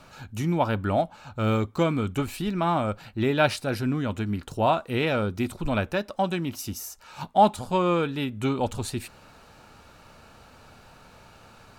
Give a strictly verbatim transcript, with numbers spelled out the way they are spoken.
du noir et blanc, euh, comme deux films, hein, Les Lâches s'agenouillent en deux mille trois et euh, Des trous dans la tête en deux mille six. Entre les deux, entre ces films,